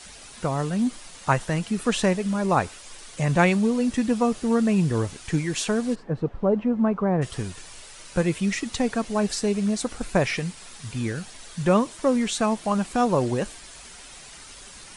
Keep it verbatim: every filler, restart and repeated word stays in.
Darling, I thank you for saving my life, and I am willing to devote the remainder of it to your service as a pledge of my gratitude. But if you should take up life-saving as a profession, dear, don't throw yourself on a fellow with